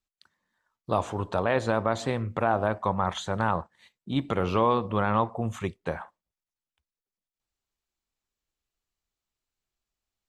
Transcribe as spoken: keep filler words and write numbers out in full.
La fortalesa va ser emprada com a arsenal i presó durant el conflicte.